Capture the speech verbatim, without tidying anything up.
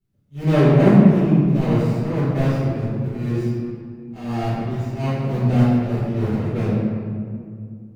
You know, one thing that was so impressive is uh, his help on that uh, video as well.